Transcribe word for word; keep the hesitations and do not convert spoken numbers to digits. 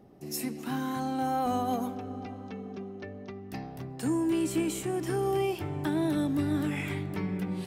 যে ভালো তুমি যে শুধুই আমার